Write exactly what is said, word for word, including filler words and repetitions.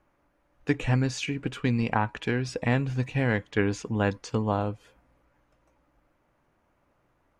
The chemistry between the actors and the characters led to love.